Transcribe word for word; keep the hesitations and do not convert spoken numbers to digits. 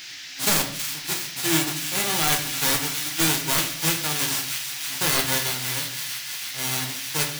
So, to analyze the code, what you do is right click on this code right down here and click